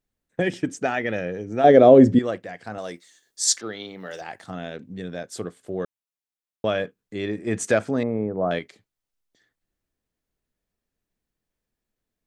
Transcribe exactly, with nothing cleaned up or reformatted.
Like it's not gonna it's not gonna always be like that kind of like scream or that kind of, you know, that sort of force. But it it's definitely like